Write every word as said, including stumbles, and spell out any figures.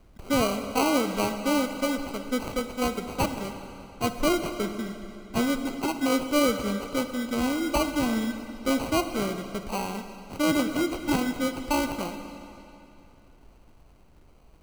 So, followed by four firsts of his six-legged subject, approached the heap, and with the utmost diligence, taking grain by grain, they separated the path, sorting each time to its parcel.